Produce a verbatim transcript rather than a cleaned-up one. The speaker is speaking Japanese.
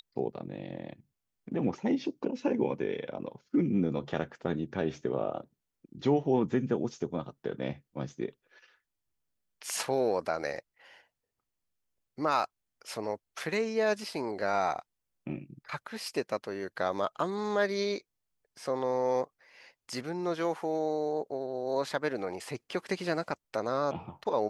そうだね。でも最初から最後まで、あの、フンヌのキャラクターに対しては、情報全然落ちてこなかったよね。マジで。そうだね。まあ、その、プレイヤー自身がうん。隠してたというか、まあ、あんまり、その、自分の情報を喋るのに積極的じゃなかったなあ、とは思